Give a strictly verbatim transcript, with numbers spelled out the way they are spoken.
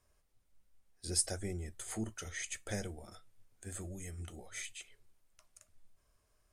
Zestawienie „Twórczość perła” wywołuje mdłości.